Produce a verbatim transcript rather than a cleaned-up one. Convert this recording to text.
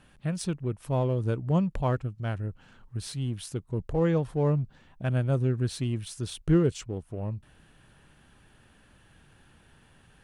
Hence it would follow that one part of matter receives the corporeal form and another receives the spiritual form.